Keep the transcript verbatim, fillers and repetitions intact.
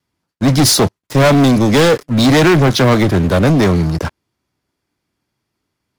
위기 속 대한민국의 미래를 결정하게 된다는 내용입니다.